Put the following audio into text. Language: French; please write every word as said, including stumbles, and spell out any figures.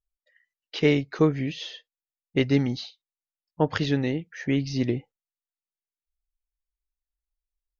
Kay Kâwus est démis, emprisonné puis exilé.